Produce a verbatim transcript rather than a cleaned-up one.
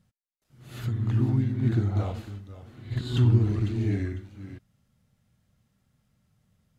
Fingluin Nigelnaf, Exulorier.